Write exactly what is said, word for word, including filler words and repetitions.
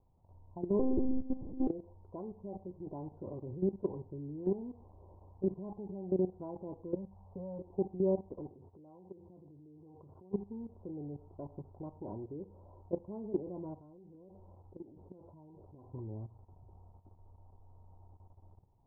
Hallo, ganz herzlichen Dank für eure Hilfe und Bemühungen. Ich habe mich ein wenig weiter durchprobiert und ich glaube, ich habe die Lösung gefunden, zumindest was das Knacken angeht. Wäre toll, wenn ihr da mal reinhört, denn ich höre kein Knacken mehr.